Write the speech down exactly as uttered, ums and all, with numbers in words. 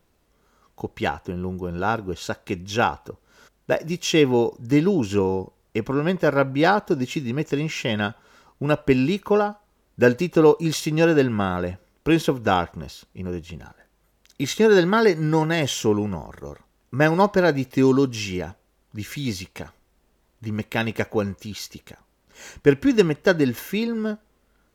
copiato in lungo e in largo e saccheggiato. Beh, dicevo, deluso e probabilmente arrabbiato, decide di mettere in scena una pellicola dal titolo Il Signore del Male, Prince of Darkness in originale. Il Signore del Male non è solo un horror, ma è un'opera di teologia, di fisica, di meccanica quantistica. Per più di metà del film